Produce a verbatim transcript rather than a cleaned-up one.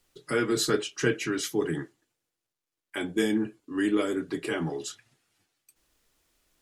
over such treacherous footing, and then reloaded the camels.